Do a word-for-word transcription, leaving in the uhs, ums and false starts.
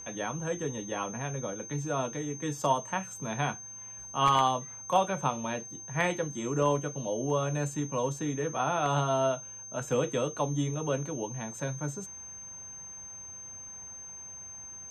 giảm thuế cho nhà giàu này ha, nó gọi là cái cái cái so tax này ha. À, có cái phần mà hai trăm triệu đô cho con mụ uh, Nancy Pelosi để bả uh, uh, sửa chữa công viên ở bên cái quận hạt San Francisco.